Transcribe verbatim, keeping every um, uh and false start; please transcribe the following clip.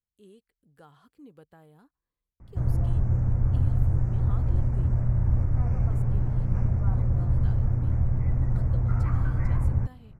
ایک گاہک نے بتایا کہ اس کے ایئر فون میں آگ لگ گئی۔ اس کے لیے ہانگ کانگ عدالت میں مقدمہ چلایا جا سکتا ہے۔